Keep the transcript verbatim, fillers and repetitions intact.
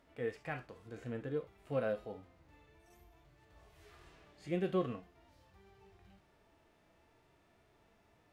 que descarto del cementerio fuera de juego. Siguiente turno.